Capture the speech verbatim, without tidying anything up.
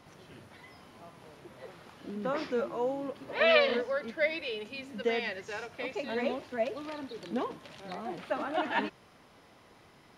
Those the old. We're, we're trading. He's the man. Is that okay? Okay, great, great. We'll let him be the man. No. Right. So I'm gonna.